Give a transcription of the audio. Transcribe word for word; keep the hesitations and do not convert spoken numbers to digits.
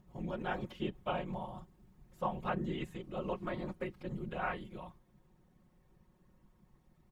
ผมก็นั่งคิดไปหมอสองพันยี่สิบแล้วรถมันยังติดกันอยู่ได้อีกเหรอ